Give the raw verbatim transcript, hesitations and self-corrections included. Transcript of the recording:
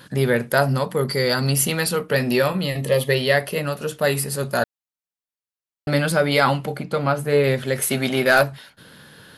libertad, ¿no? Porque a mí sí me sorprendió mientras veía que en otros países o tal, al menos había un poquito más de flexibilidad